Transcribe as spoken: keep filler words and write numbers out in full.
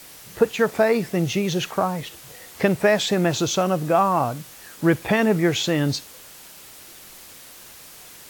Put your faith in Jesus Christ. Confess Him as the Son of God. Repent of your sins.